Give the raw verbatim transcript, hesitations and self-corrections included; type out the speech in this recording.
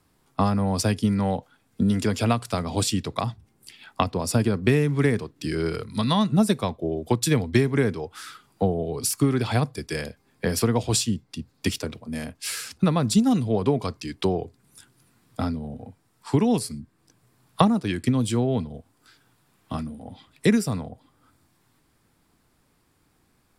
あの最近の人気のキャラクターが欲しいとか、あとは最近はベイブレードっていう、まあ、な, なぜかこうこっちでもベイブレードをスクールで流行ってて、えー、それが欲しいって言ってきたりとかね。ただまあ次男の方はどうかっていうと、あのフローズン、アナと雪の女王のあのエルサの